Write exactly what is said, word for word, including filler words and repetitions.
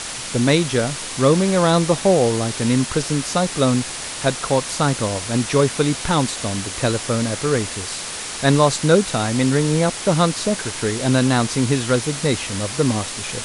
The Major, roaming around the hall like an imprisoned cyclone, had caught sight of and joyfully pounced on the telephone apparatus, and lost no time in ringing up the Hunt secretary and announcing his resignation of the mastership.